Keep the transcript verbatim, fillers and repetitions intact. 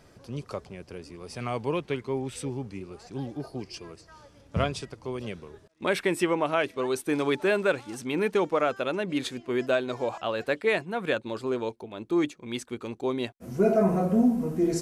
Никак не отразилось, а наоборот только усугубилось, ухудшилось. Раніше такого не було. Мешканці вимагають провести новий тендер і змінити оператора на більш відповідального. Але таке навряд можливо, коментують у міськвиконкомі. В цьому році ми